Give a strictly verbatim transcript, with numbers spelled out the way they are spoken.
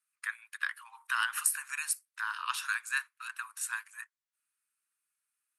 كان بتاع هو بتاع فاست اند فيريوس بتاع عشر اجزاء دلوقتي او تسع اجزاء.